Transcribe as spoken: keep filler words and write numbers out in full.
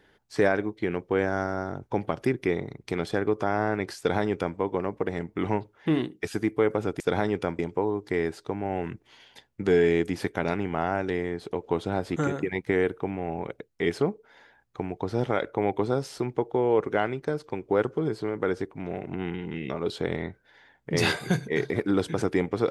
sea algo que uno pueda compartir, que, que no sea algo tan extraño tampoco, ¿no? Por ejemplo, Mm, este tipo de pasatiempo extraño también poco que es como de disecar animales o cosas así que ah, tienen que ver como eso, como cosas ra- como cosas un poco orgánicas con cuerpos, eso me parece como, mm, no lo sé, ya. eh, eh, eh, los pasatiempos